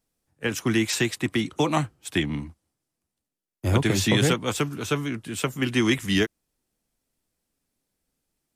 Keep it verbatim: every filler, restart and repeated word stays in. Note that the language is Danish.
eller skulle ligge seks decibel under stemmen. Ja, okay, og det vil sige, okay. og, så, og, så, og så, så, så vil det jo ikke virke.